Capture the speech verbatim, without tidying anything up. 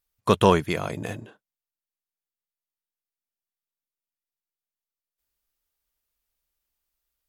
Mikko Toiviainen.